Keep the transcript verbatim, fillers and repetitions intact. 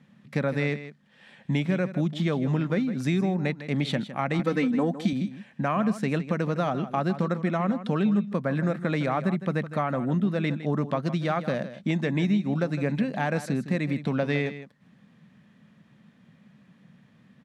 நிகர பூஜ்ஜிய உமிழ்வை zero net emission அடைவதை நோக்கி நாடு செயல்படுவதால் அது தொடர்பிலான தொழில்நுட்ப வல்லுநர்களை ஆதரிப்பதற்கான உந்துதலின் ஒரு பகுதியாக இந்த நிதி உள்ளது என்று அரசு தெரிவித்துள்ளது.